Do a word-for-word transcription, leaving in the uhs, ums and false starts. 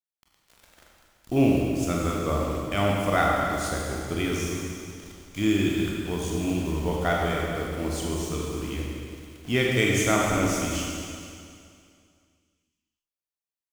Um Santo António é um frade do século treze que pôs o mundo de boca aberta com a sua sabedoria, e a quem São Francisco